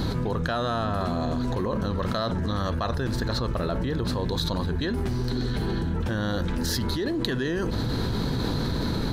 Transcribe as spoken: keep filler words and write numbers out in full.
por cada color, por cada uh, parte, en este caso para la piel he usado dos tonos de piel. Uh, si quieren que dé